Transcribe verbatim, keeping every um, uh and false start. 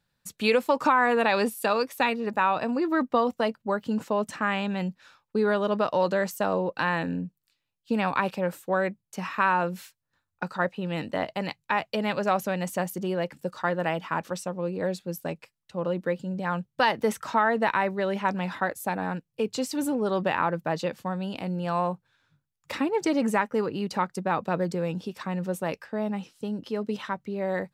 this beautiful car that I was so excited about. And we were both like working full time and we were a little bit older. So, um, you know, I could afford to have a car payment that, and I, and it was also a necessity. Like the car that I had had for several years was like totally breaking down. But this car that I really had my heart set on, it just was a little bit out of budget for me. And Neil kind of did exactly what you talked about Bubba doing. He kind of was like, Corinne, I think you'll be happier